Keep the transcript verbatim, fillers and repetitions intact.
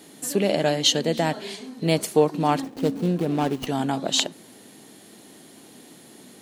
محصول ارائه شده در نتورک مارکتینگ ماریجوانا باشه.